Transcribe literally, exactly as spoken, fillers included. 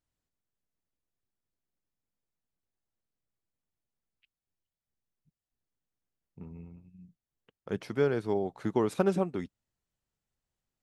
음. 아니, 주변에서 그걸 사는 사람도